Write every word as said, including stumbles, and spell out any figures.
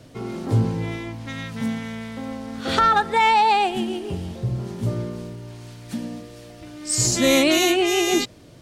Holiday. Sing.